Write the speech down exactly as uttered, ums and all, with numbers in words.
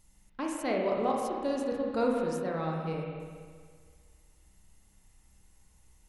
I say, what lots of those little gophers there are here.